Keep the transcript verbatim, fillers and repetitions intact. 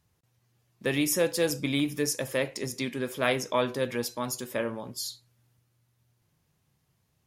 The researchers believe this effect is due to the fly's altered response to pheromones.